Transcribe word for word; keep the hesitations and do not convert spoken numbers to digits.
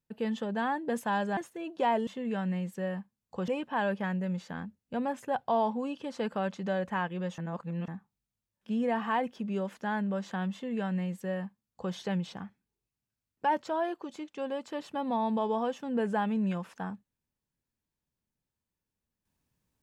ساکن شدن به سرزمین گلشیر یا نیزه کشته پراکنده میشن یا مثل آهویی که شکارچی داره تعقیبش میکنه. گیر هر کی بیفتن با شمشیر یا نیزه کشته میشن. بچه‌های کوچیک جلوی چشم مامان باباهاشون به زمین میافتن.